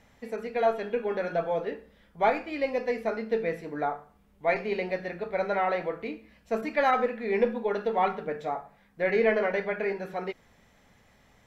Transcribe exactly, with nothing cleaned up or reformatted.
சசிகலா சென்று கொண்டிருந்த போது வைத்தியலிங்கத்தை சந்தித்து பேசியுள்ளார். வைத்தியலிங்கத்திற்கு பிறந்த நாளை ஒட்டி சசிகலாவிற்கு இனிப்பு கொடுத்து வாழ்த்து பெற்றார். திடீரென நடைபெற்ற இந்த சந்தி